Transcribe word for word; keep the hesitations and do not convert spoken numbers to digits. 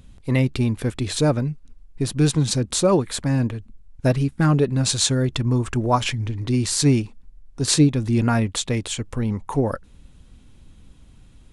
In eighteen fifty-seven, his business had so expanded that he found it necessary to move to Washington, D C, the seat of the United States Supreme Court.